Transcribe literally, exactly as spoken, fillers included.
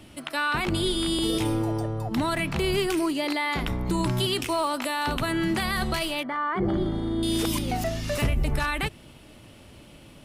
காணி மொரட்டு முயல தூக்கி போக வந்த பயடா நீ கரட்டு காட